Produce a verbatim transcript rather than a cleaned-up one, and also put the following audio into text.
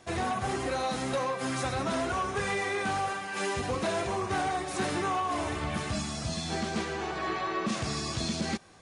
Σαν να μελωδία που ποτέ μου δεν ξεχνώ.